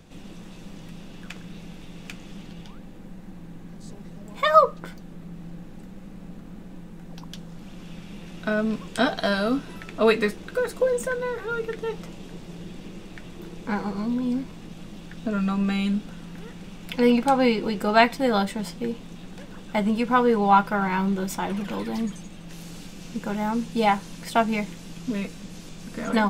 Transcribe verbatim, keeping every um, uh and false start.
Help! Um, uh-oh. Oh wait, there's, there's coins down there? How do I get that? I don't know, man. I don't know, man. I think you probably, we go back to the electricity. I think you probably walk around the side of the building. You go down? Yeah, stop here. Wait. Okay, wait. No.